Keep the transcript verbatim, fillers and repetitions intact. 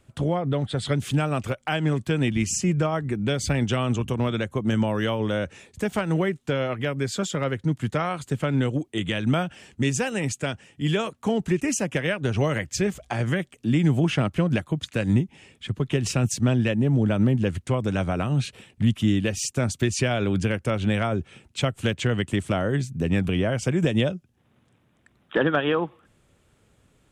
trois, donc ce sera une finale entre Hamilton et les Sea Dogs de Saint John's au tournoi de la Coupe Memorial. Euh, Stéphane Waite, euh, regardez ça, sera avec nous plus tard. Stéphane Leroux également. Mais à l'instant, il a complété sa carrière de joueur actif avec les nouveaux champions de la Coupe Stanley. Je sais pas quel sentiment l'anime au lendemain de la victoire de l'Avalanche. Lui qui est l'assistant spécial au directeur général Chuck Fletcher avec les Flyers, Daniel Brière. Salut Daniel. Salut Mario.